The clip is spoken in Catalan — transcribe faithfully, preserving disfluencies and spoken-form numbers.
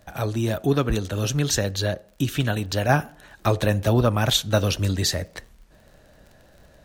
el dia u d'abril de dos mil setze i finalitzarà el trenta-u de març de dos mil disset.